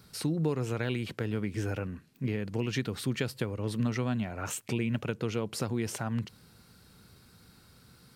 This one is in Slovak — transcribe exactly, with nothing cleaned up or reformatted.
Súbor zrelých peľových zrn je dôležitou súčasťou rozmnožovania rastlín, pretože obsahuje samčie